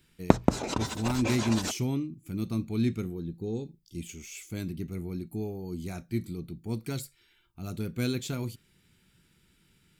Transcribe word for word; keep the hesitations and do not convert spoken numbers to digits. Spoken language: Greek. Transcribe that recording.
Το Φουάνγκ έγινε Σον, φαινόταν πολύ υπερβολικό και ίσως φαίνεται και υπερβολικό για τίτλο του podcast, αλλά το επέλεξα όχι